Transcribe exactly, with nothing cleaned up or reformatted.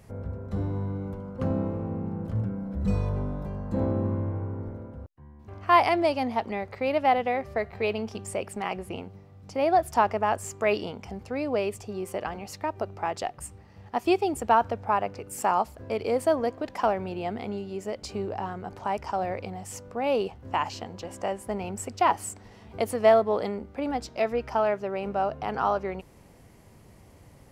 Hi, I'm Megan Hepner, Creative Editor for Creating Keepsakes magazine. Today let's talk about spray ink and three ways to use it on your scrapbook projects. A few things about the product itself. It is a liquid color medium and you use it to um, apply color in a spray fashion, just as the name suggests. It's available in pretty much every color of the rainbow and all of your